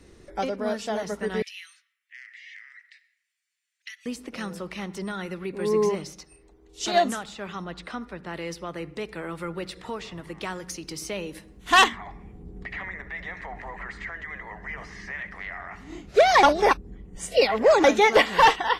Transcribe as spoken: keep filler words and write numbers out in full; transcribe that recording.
Other it was less than ideal. I'm shocked. At least the Council can't deny the Reapers Ooh. exist. Shields. But I'm not sure how much comfort that is while they bicker over which portion of the galaxy to save. Ha! Becoming the big info brokers turned you into a real cynic, Liara. Yeah, yeah. See, I won. I get that.